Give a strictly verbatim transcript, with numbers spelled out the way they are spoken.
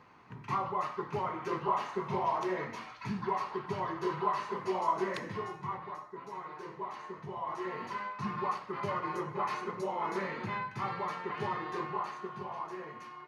I rock the party that rocks the party. You rock the party that rocks the party. Yo, I rock the party that rocks the party. You rock the party that rocks the party. I rock the party that rocks the party.